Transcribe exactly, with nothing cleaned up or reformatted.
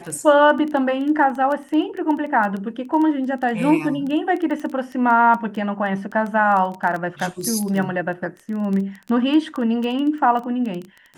Pub também em casal é sempre complicado, porque como a gente já tá junto, É, ninguém vai querer se aproximar porque não conhece o casal, o cara vai ficar com ciúme, a justo. mulher vai ficar com ciúme. No risco, ninguém fala com ninguém.